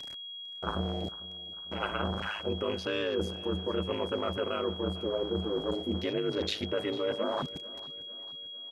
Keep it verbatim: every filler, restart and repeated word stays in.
Ajá. Ajá. Entonces, pues por eso no se me hace raro, pues que bailes los dos. ¿Y tienes desde chiquita haciendo eso?